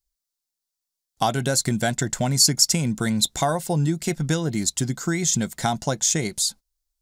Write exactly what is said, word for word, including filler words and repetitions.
Autodesk Inventor twenty sixteen brings powerful new capabilities to the creation of complex shapes.